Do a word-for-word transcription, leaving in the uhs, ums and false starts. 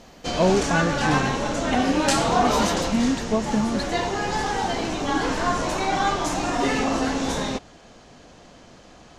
O R G. And this is ten, twelve dollars.